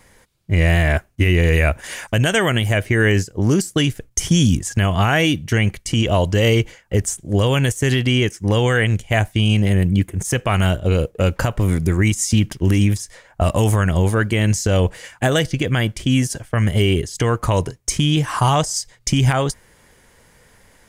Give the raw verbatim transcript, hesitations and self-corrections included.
Yeah, yeah, yeah, yeah. Another one we have here is loose leaf teas. Now, I drink tea all day. It's low in acidity, it's lower in caffeine, and you can sip on a, a, a cup of the re-steeped leaves uh, over and over again. So I like to get my teas from a store called Tea House. Tea House.